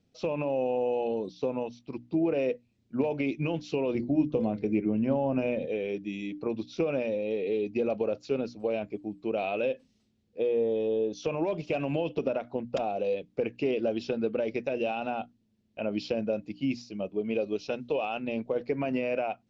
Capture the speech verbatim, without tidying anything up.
Sono, sono strutture, luoghi non solo di culto, ma anche di riunione, eh, di produzione e, e di elaborazione, se vuoi anche culturale. Eh, sono luoghi che hanno molto da raccontare, perché la vicenda ebraica italiana è una vicenda antichissima, duemiladuecento anni, e in qualche maniera